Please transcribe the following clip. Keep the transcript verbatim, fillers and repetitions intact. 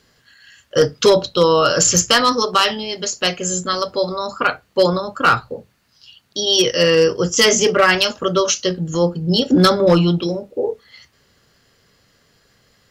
Тобто система глобальної безпеки зазнала повного, повного краху. І е, оце зібрання впродовж тих двох днів, на мою думку,